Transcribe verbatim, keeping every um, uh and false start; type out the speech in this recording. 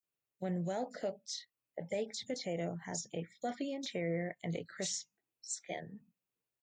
When well cooked, a baked potato has a fluffy interior and a crisp skin.